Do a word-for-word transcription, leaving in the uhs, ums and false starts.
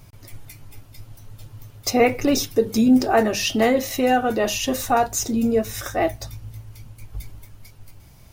Täglich bedient eine Schnellfähre der Schifffahrtslinie Fred.